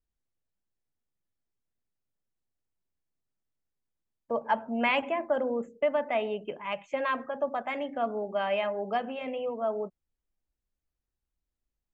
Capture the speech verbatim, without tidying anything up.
तो अब मैं क्या करूँ उस पे बताइए, कि एक्शन आपका तो पता नहीं कब होगा, या होगा भी या नहीं होगा वो।